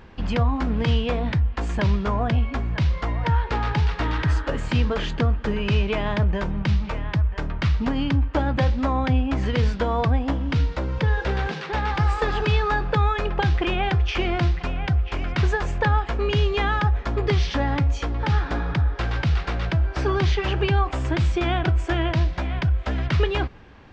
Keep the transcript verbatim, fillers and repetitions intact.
Идённые со мной, спасибо, что ты рядом. Мы под одной звездой. Сожми ладонь покрепче, заставь меня дышать. Слышишь, бьется сердце. Мне